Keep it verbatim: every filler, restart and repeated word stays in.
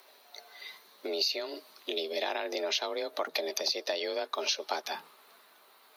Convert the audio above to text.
Misión: liberar al dinosaurio porque necesita ayuda con su pata.